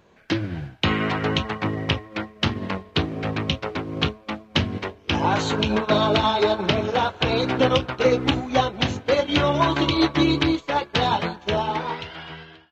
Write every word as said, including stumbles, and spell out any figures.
L'Himalaya nella fredda notte buia, misteriosi di